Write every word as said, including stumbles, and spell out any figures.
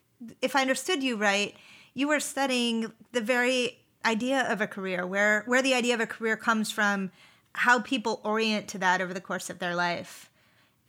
if I understood you right, you were studying the very idea of a career, where, where the idea of a career comes from, how people orient to that over the course of their life.